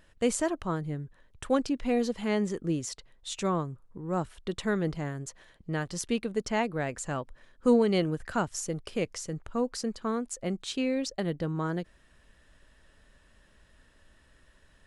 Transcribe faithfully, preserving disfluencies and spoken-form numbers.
They set upon him twenty pairs of hands at least, strong, rough, determined hands, not to speak of the Tagrags' help, who went in with cuffs and kicks and pokes and taunts and cheers and a demonic